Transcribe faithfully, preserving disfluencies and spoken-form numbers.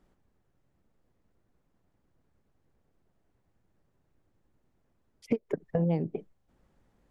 Sí, totalmente.